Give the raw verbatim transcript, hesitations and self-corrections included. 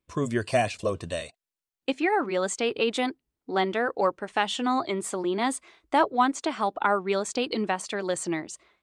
Prove your cash flow today. If you're a real estate agent, lender, or professional in Salinas that wants to help our real estate investor listeners,